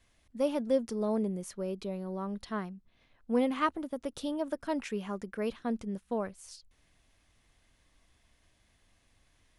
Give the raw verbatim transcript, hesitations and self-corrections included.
They had lived alone in this way during a long time, when it happened that the king of the country held a great hunt in the forest.